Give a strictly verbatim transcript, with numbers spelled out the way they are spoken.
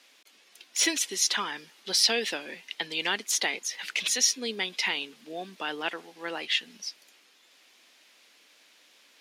Since this time, Lesotho and the United States have consistently maintained warm bilateral relations.